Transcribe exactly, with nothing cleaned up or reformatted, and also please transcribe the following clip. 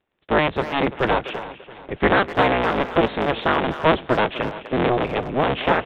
Experience of any production. If you're not planning on replacing your sound in post-production, then you only have one shot